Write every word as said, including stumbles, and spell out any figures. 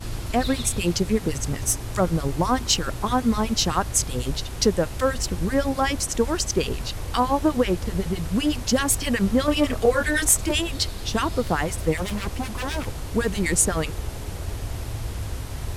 Every stage of your business, from the launch your online shop stage to the first real-life store stage, all the way to the did we just hit a million orders stage, Shopify is there to help you grow. Whether you're selling